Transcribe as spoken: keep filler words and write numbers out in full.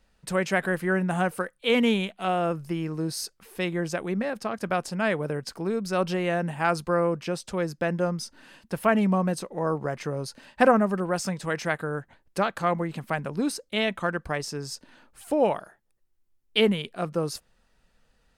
Toy Tracker, if you're in the hunt for any of the loose figures that we may have talked about tonight, whether it's Gloobs, L J N, Hasbro, Just Toys, Bend-Ems, Defining Moments, or Retros, head on over to Wrestling Toy Tracker dot com where you can find the loose and carded prices for any of those